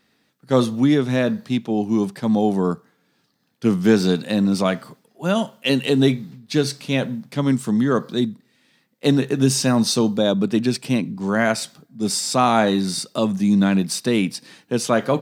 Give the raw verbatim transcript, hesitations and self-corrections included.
Because we have had people who have come over to visit and is like, well, and, and they just can't, coming from Europe, they, and this sounds so bad, but they just can't grasp the size of the United States. It's like,